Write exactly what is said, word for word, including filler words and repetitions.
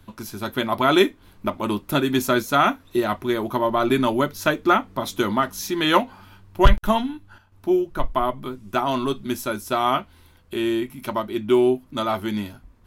c'est ça que fait n'a parler n'a pas d'autant de messages ça et après on capable aller dans website là pasteur marc simeon point com pour capable download message ça et qui capable aider dans l'avenir.